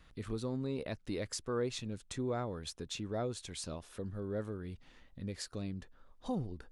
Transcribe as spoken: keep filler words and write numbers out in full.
It was only at the expiration of two hours that she roused herself from her reverie and exclaimed, "Hold!